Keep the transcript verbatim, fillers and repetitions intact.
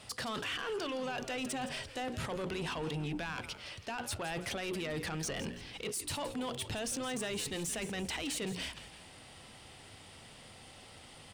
can't handle all that data, they're probably holding you back. That's where Klaviyo comes in. Its top-notch personalization and segmentation